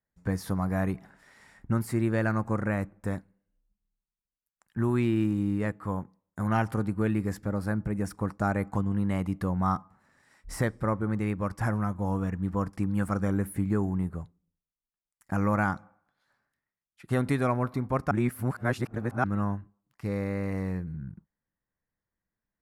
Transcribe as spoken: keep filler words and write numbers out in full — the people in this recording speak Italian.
spesso magari non si rivelano corrette. Lui, ecco, è un altro di quelli che spero sempre di ascoltare con un inedito, ma se proprio mi devi portare una cover, mi porti Mio fratello e figlio unico. Allora, che è un titolo molto importante, che